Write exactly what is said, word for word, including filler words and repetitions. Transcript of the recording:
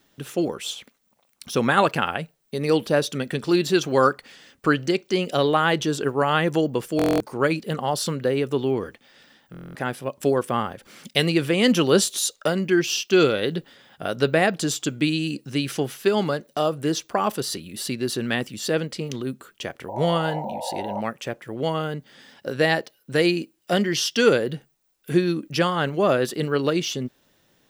divorce. So Malachi in the Old Testament concludes his work predicting Elijah's arrival before the great and awesome day of the Lord. Malachi four five. And the evangelists understood uh, the Baptist to be the fulfillment of this prophecy. You see this in Matthew seventeen, Luke chapter one, you see it in Mark chapter one, that they understood who John was in relation